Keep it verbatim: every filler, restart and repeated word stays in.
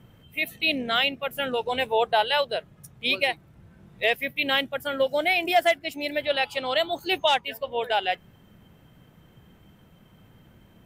उनसठ परसेंट लोगों ने वोट डाला है उधर, ठीक है। उनसठ परसेंट लोगों ने इंडिया साइड कश्मीर में जो इलेक्शन हो रहे हैं मुख्तलिफ पार्टीज को वोट डाला है।